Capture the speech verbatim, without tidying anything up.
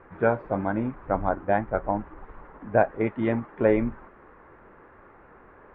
withdraw some money from her bank account. The A T M claimed